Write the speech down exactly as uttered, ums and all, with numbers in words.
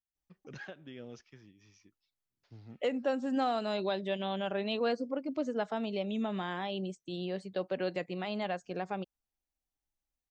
Digamos que sí, sí, sí. Ujú. Entonces, no, no, igual yo no, no reniego eso porque pues es la familia de mi mamá y mis tíos y todo, pero ya te imaginarás que la familia